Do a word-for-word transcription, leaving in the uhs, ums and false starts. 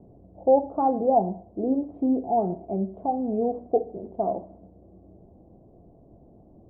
Ho Kah Leong, Lim Chee Onn and Chong You Fook Charles.